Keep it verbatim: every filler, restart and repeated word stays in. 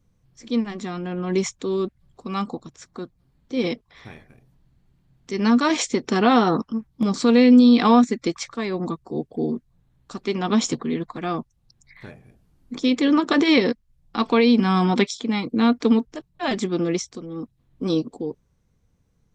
好きなジャンルのリストをこう何個か作って、はいはい。で、流してたら、もうそれに合わせて近い音楽をこう、勝手に流してくれるから、はいはい。聴いてる中で、あ、これいいな、また聴けないなって思ったら、自分のリストのに、こう、